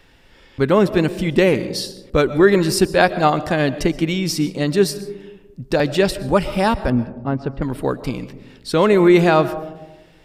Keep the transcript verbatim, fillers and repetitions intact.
But it's only been a few days. But we're going to just sit back now and kind of take it easy and just digest what happened on September fourteenth. So anyway, we have